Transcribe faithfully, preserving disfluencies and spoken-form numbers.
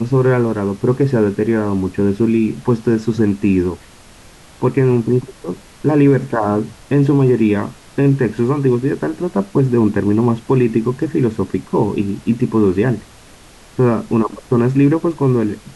sobrevalorado, pero que se ha deteriorado mucho de su, li- pues, de su sentido. Porque en un principio la libertad, en su mayoría, en textos antiguos y tal, trata pues de un término más político que filosófico y, y tipo social. O sea, una persona es libre pues cuando él